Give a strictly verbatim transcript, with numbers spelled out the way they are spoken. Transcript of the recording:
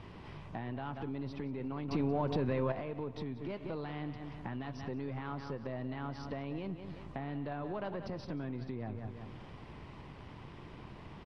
And after ministering the anointing water, they were able to get the land, and that's the new house that they're now staying in. And uh, what other testimonies do you have?